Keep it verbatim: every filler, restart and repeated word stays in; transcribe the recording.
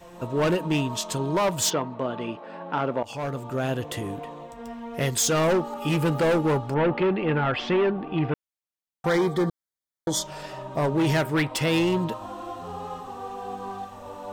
of what it means to love somebody out of a heart of gratitude. And so, even though we're broken in our sin, even craved in uh, we have retained